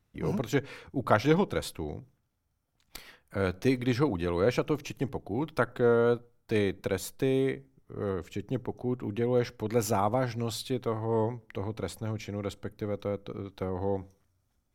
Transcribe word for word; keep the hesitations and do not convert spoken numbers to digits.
Jo? Mm. Protože u každého trestu ty, když ho uděluješ, a to včetně pokut, tak ty tresty, včetně pokut, uděluješ podle závažnosti toho, toho trestného činu, respektive toho, toho